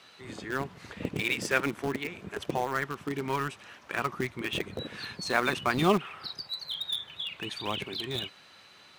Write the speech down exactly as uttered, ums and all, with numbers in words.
zero eighty-seven forty-eight. That's Paul Riper, Freedom Motors, Battle Creek, Michigan. Se habla español. Thanks for watching my video.